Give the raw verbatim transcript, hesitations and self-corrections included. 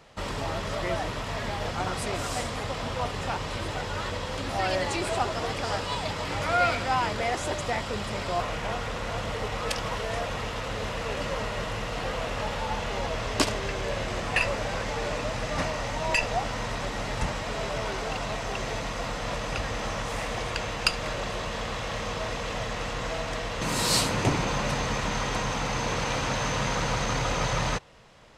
I don't see it. Oh, yeah. The juice truck the whole time. It's very dry, man. It sucks that I couldn't take off.